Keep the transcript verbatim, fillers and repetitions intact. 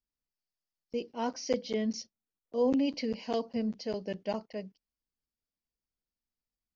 The oxygen's only to help him till the doctor